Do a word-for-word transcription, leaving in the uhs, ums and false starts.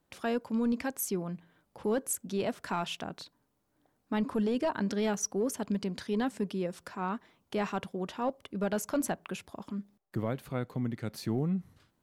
Freie Kommunikation, kurz G F K, statt. Mein Kollege Andreas Goos hat mit dem Trainer für G F K, Gerhard Rothaupt, über das Konzept gesprochen. Gewaltfreie Kommunikation